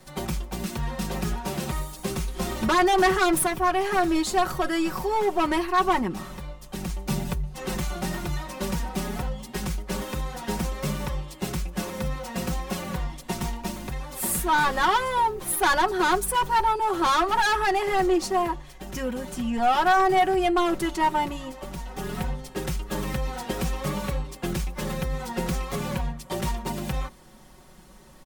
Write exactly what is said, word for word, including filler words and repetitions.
به نام همسفر همیشه خدای خوب و مهربان ما. سلام سلام همسفران و همراهان همیشه، درود یاران روی موج جوانی.